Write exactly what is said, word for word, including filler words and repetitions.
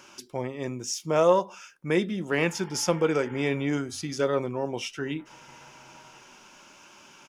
point, and the smell may be rancid to somebody like me and you who sees that on the normal street.